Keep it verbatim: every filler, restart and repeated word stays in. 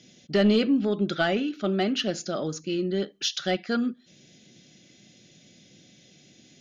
Daneben wurden drei von Manchester ausgehende Strecken